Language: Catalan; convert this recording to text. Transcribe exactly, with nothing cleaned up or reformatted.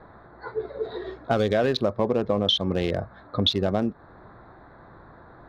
A vegades la pobra dona somreia, com si davant